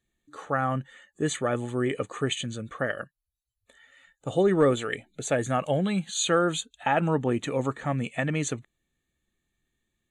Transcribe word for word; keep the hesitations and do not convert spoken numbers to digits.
crown this rivalry of Christians in prayer. The Holy Rosary, besides, not only serves admirably to overcome the enemies of